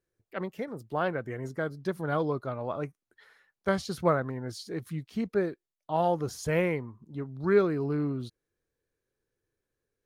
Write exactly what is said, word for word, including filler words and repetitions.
I mean, Kanan's blind at the end. He's got a different outlook on a lot. Like, that's just what I mean. Is if you keep it all the same, you really lose